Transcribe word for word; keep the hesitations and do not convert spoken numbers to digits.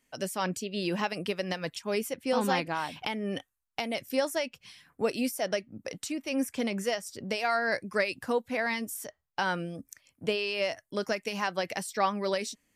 this on T V. You haven't given them a choice, it feels like. Oh, my like. God. And And it feels like what you said, like two things can exist. They are great co-parents. Um, they look like they have like a strong relationship.